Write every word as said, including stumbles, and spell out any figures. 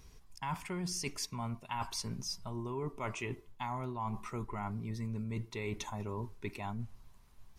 After a six-month absence, a lower-budget, hour-long program using the midday title began.